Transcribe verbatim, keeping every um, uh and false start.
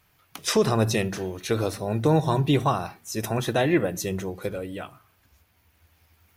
初唐的建筑只可从敦煌壁画及同时代日本建筑窥得一二。